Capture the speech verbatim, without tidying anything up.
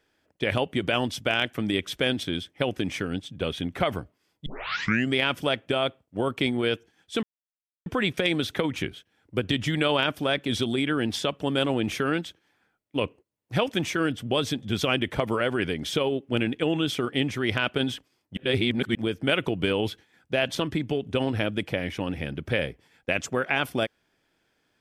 To help you bounce back from the expenses health insurance doesn't cover. The Aflac Duck working with some pretty famous coaches. But did you know Aflac is a leader in supplemental insurance? Look, health insurance wasn't designed to cover everything. So when an illness or injury happens, even with medical bills, that some people don't have the cash on hand to pay. That's where Aflac